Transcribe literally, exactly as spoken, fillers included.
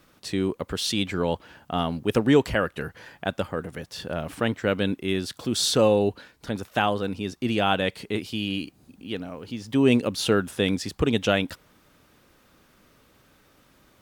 to a procedural um, with a real character at the heart of it. Uh, Frank Drebin is Clouseau times a thousand. He is idiotic. It, he, you know, he's doing absurd things. He's putting a giant